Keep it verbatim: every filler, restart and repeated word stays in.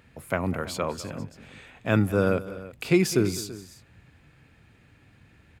found ourselves in. And the cases